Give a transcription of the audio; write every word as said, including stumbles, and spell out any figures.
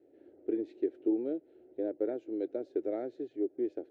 πριν σκεφτούμε, για να περάσουμε μετά σε δράσεις οι οποίες